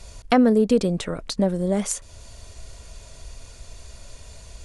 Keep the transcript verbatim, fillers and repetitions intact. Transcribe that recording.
Emily did interrupt, nevertheless.